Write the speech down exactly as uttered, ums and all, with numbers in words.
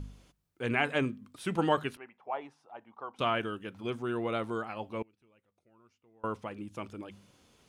and that and supermarkets maybe twice. I do curbside or get delivery or whatever. I'll go into like a corner store if I need something like